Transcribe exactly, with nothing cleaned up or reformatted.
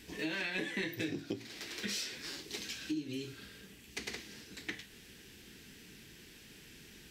Evie.